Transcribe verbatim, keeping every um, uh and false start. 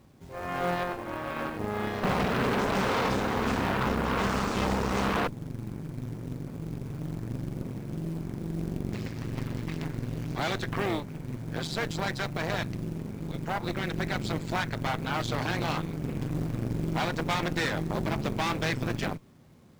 Pilot to crew, there's searchlights up ahead. We're probably going to pick up some flak about now, so hang on. Pilot to bombardier, open up the bomb bay for the jump.